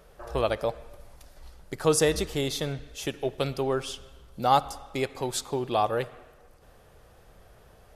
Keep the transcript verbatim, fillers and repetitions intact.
political. Because education should open doors, not be a postcode lottery.